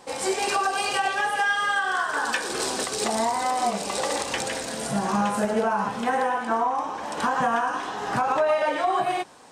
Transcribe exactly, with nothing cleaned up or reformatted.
ちびっこも元気ありますか？ねえ。さあそれではひな壇の旗カポエラ傭兵